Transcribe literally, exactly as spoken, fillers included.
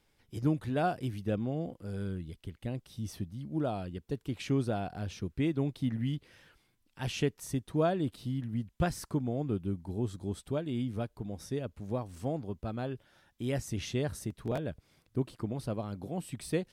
Et donc là, évidemment, il euh, y a quelqu'un qui se dit « Oula, il y a peut-être quelque chose à, à choper ». Donc il lui achète ses toiles et qui lui passe commande de grosses, grosses toiles. Et il va commencer à pouvoir vendre pas mal et assez cher ces toiles. Donc il commence à avoir un grand succès.